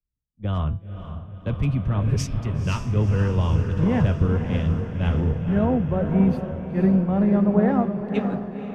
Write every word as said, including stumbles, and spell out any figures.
Gone. That pinky promise did not go very long with yeah. Tepper and Matt Rhule. No, but he's getting money on the way out. It,